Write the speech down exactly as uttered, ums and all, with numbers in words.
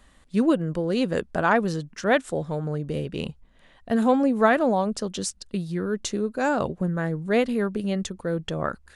You wouldn't believe it, but I was a dreadful homely baby, and homely right along till just a year or two ago, when my red hair began to grow dark.